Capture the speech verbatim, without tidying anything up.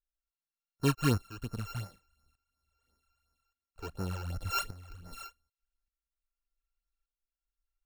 息を聞いてください。ここは私がやります。